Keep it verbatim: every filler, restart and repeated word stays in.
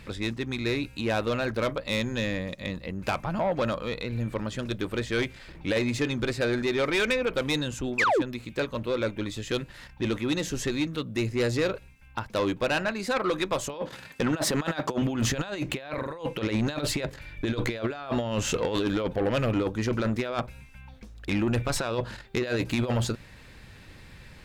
presidente Milei y a Donald Trump en, eh, en, en tapa, ¿no? Bueno, es la información que te ofrece hoy la edición impresa del diario Río Negro, también en su versión digital con toda la actualización de lo que viene sucediendo desde ayer hasta hoy, para analizar lo que pasó en una semana convulsionada y que ha roto la inercia de lo que hablábamos, o de lo, por lo menos lo que yo planteaba el lunes pasado, era de que íbamos a